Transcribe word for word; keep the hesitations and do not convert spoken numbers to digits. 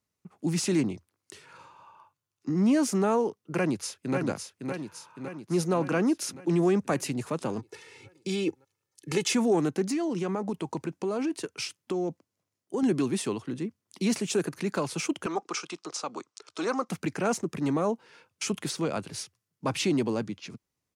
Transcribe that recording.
увеселений. Не знал границ иногда. Границ, границ, не знал границ, у него эмпатии не хватало. И для чего он это делал, я могу только предположить, что он любил веселых людей. Если человек откликался шуткой, мог пошутить над собой, то Лермонтов прекрасно принимал шутки в свой адрес. Вообще не был обидчив.